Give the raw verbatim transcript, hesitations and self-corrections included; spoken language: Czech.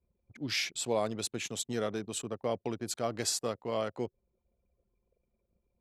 už svolání bezpečnostní rady, to jsou taková politická gesta, taková jako